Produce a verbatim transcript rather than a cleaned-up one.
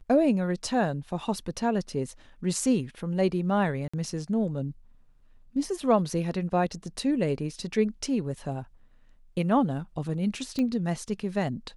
owing a return for hospitalities received from Lady Myrie and Missus Norman. Missus Romsey had invited the two ladies to drink tea with her, in honour of an interesting domestic event.